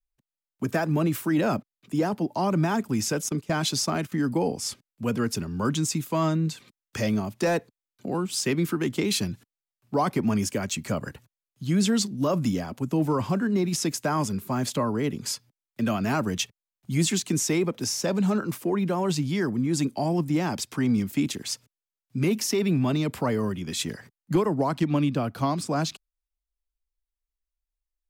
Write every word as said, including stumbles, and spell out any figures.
With that money freed up, the app will automatically set some cash aside for your goals, whether it's an emergency fund, paying off debt, or saving for vacation. Rocket Money's got you covered. Users love the app with over one hundred eighty-six thousand five-star ratings. And on average, users can save up to seven hundred forty dollars a year when using all of the app's premium features. Make saving money a priority this year. Go to rocketmoney.com slash